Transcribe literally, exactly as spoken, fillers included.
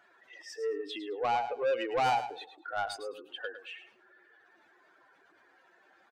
It says that you love your wife as Christ loves the church.